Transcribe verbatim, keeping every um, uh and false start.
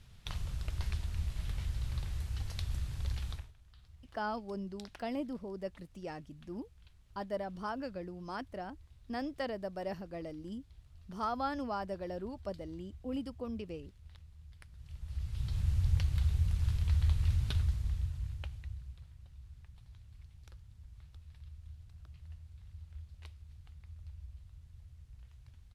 ಕ ಒಂದು ಕಳೆದುಹೋದ ಕೃತಿಯಾಗಿದ್ದು, ಅದರ ಭಾಗಗಳು ಮಾತ್ರ ನಂತರದ ಬರಹಗಳಲ್ಲಿ ಭಾವಾನುವಾದಗಳ ರೂಪದಲ್ಲಿ ಉಳಿದುಕೊಂಡಿವೆ.